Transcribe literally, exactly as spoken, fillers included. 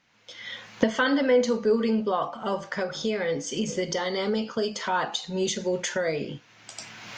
The fundamental building block of coherence is the dynamically typed mutable tree.